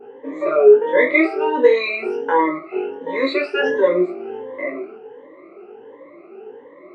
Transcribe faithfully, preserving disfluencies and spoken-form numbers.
So drink your smoothies, um, use your systems, and